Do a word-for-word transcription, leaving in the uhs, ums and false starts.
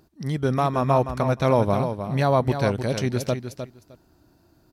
Niby mama małpka metalowa miała butelkę, czyli dostarczyła